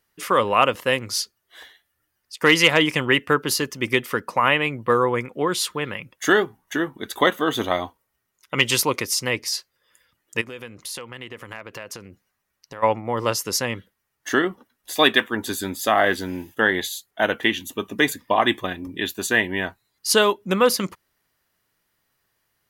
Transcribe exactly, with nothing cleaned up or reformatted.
for a lot of things. It's crazy how you can repurpose it to be good for climbing, burrowing, or swimming. True, true. It's quite versatile. I mean, just look at snakes. They live in so many different habitats, and they're all more or less the same. True. Slight differences in size and various adaptations, but the basic body plan is the same, yeah. So, the most important